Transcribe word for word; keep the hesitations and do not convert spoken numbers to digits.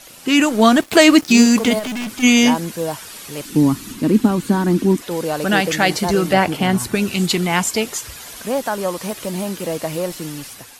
They don't wanna play with you. When I tried to do a back handspring in gymnastics, Reeta oli ollut hetken henkireitä Helsingistä.